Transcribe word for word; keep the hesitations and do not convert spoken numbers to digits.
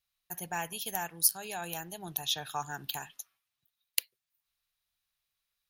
قسمت بعدی که در روزهای آینده منتشر خواهم کرد